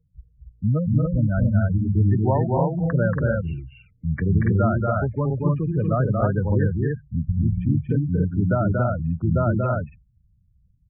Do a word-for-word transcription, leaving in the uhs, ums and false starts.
Não ganhar igual ao concreto. Incredulidade, quando a sociedade vai reconhecer justiça, integridade, equidade.